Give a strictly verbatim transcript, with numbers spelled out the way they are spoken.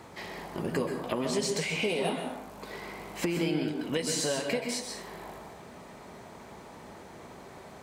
And we've got a resistor here feeding this circuit.